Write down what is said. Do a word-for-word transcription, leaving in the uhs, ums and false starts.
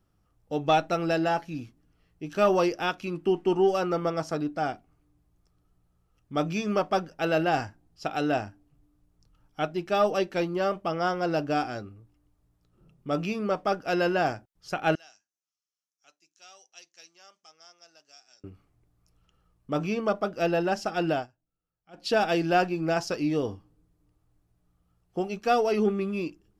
O batang lalaki, ikaw ay aking tuturuan ng mga salita. Maging mapag-alala sa ala, at ikaw ay kanyang pangangalagaan. Maging mapag-alala sa ala, at ikaw ay kanyang pangangalagaan. Maging mapag-alala sa ala, at siya ay laging nasa iyo. Kung ikaw ay humingi